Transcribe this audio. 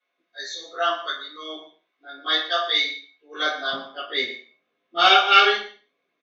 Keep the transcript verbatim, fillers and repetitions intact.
ay sobrang pag-inom ng may kape tulad ng kape. Maaaring